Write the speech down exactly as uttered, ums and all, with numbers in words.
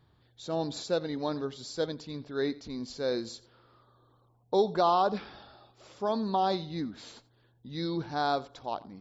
Psalm seventy-one, verses seventeen through eighteen says, O God, from my youth you have taught me,